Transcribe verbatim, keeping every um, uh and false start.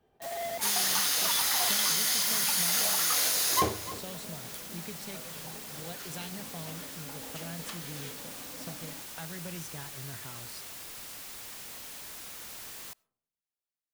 So smart. You could take what is on your phone and you could put it on T V, something everybody's got in their house.